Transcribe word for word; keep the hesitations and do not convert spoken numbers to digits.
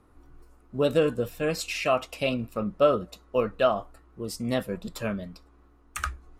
Whether the first shot came from boat or dock was never determined.